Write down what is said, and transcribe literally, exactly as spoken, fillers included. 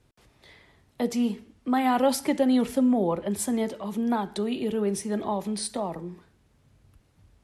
Ydy, mae aros gyda ni wrth y môr yn syniad ofnadwy i rywun sydd yn ofn storm.